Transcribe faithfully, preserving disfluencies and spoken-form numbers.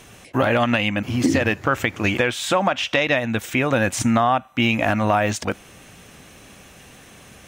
Right on, Naeem. He said it perfectly. There's so much data in the field and it's not being analyzed with